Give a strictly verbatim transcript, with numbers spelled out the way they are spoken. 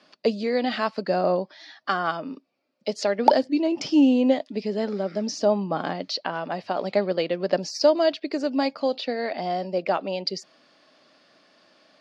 a year and a half ago. Um, it started with S B nineteen because I love them so much. Um, I felt like I related with them so much because of my culture, and they got me into